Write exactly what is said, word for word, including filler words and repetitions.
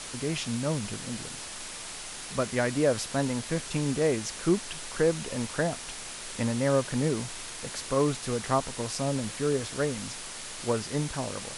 obligation known to England. But the idea of spending fifteen days cooped, cribbed, and cramped in a narrow canoe, exposed to a tropical sun and furious rains, was intolerable.